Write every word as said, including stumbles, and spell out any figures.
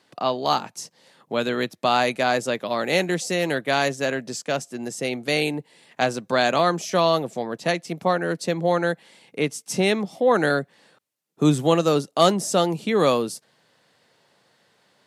a lot, whether it's by guys like Arn Anderson or guys that are discussed in the same vein as a Brad Armstrong, a former tag team partner of Tim Horner. It's Tim Horner, who's one of those unsung heroes